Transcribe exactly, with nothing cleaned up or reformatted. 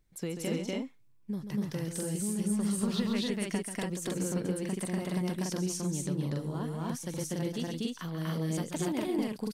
Cujete? No tak to je to je slovo, že vedecká by som vedecká trénerka to by som nedovolila o sebe tvrdiť, ale za trénerku